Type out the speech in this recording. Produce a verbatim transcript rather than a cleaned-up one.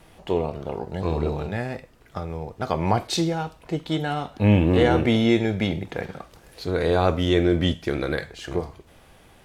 ことなんだろうね、これはね。あのなんか町屋的な Airbnb みたいな、うんうんうん、それ Airbnb って呼んだね、宿泊